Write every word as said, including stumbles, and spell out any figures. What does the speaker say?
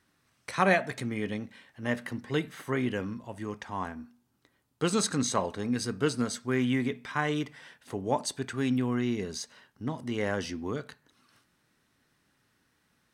Cut out the commuting and have complete freedom of your time. Business consulting is a business where you get paid for what's between your ears, not the hours you work.